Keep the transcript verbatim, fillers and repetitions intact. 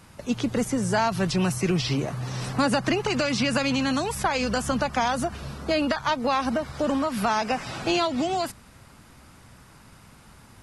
E que precisava de uma cirurgia. Mas há trinta e dois dias a menina não saiu da Santa Casa e ainda aguarda por uma vaga em algum hospital.